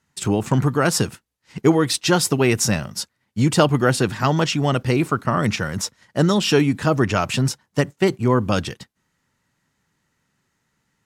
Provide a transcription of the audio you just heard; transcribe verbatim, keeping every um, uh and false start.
tool from Progressive. It works just the way it sounds. You tell Progressive how much you want to pay for car insurance, and they'll show you coverage options that fit your budget.